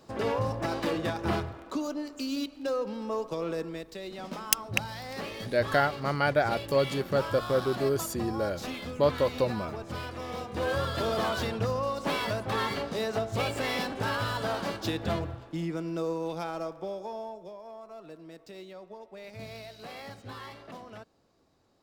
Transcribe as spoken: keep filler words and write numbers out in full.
Deka mamada atoji fete fedodo sile bototoma She don't even know how to boil water. Let me tell you what we had last night on a